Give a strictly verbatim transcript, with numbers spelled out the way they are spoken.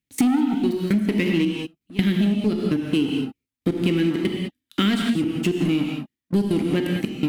سندھ ہندوستان سے پہلے یہاں ہندو اکبر تھے، ان کے مندر آج بھی موجود ہیں، وہ غربت تھے۔